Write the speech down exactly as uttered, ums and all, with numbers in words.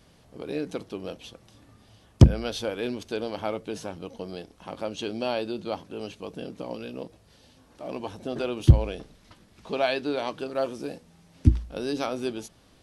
אבל הנה תרתום מהפשט. למשל, אין מפטרים אחר הפסח בקומין. חכם של מה העדות והחוקים המשפטיים טעונינו? טענו בחתינו דלו בשעורים. כל העדות והחוקים רק זה. אז יש על זה בסדר.